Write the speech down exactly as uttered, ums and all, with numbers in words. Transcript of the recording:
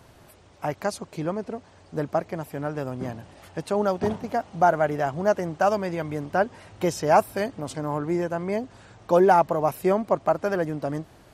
a escasos kilómetros del Parque Nacional de Doñana. Esto es una auténtica barbaridad, un atentado medioambiental que se hace, no se nos olvide también, con la aprobación por parte del Ayuntamiento